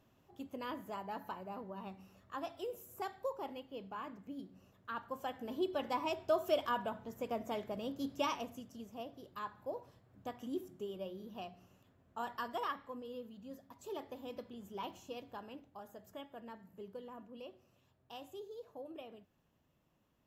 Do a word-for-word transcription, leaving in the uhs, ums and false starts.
कितना ज़्यादा फ़ायदा हुआ है। अगर इन सब को करने के बाद भी आपको फ़र्क नहीं पड़ता है तो फिर आप डॉक्टर से कंसल्ट करें कि क्या ऐसी चीज़ है कि आपको तकलीफ़ दे रही है। और अगर आपको मेरे वीडियोस अच्छे लगते हैं तो प्लीज़ लाइक, शेयर, कमेंट और सब्सक्राइब करना बिल्कुल ना भूलें। ऐसी ही होम रेमेडी